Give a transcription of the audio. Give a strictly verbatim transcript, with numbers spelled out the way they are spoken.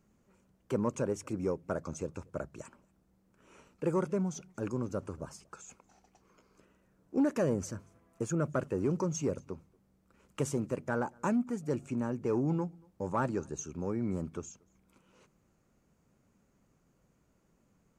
que Mozart escribió para conciertos para piano. Recordemos algunos datos básicos. Una cadenza es una parte de un concierto que se intercala antes del final de uno o varios de sus movimientos